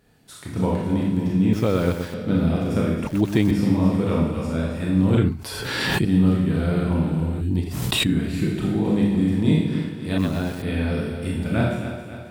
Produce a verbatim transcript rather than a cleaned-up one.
Skal tilbake til nitten nittini, så er det, mener jeg, at det er to ting som har forandret seg enormt i Norge i tjue tjueto og nitten nittini. En er internett.